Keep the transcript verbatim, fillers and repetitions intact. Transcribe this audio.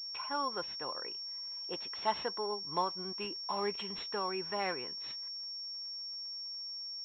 tell the story. It's accessible, modern, the origin story variants.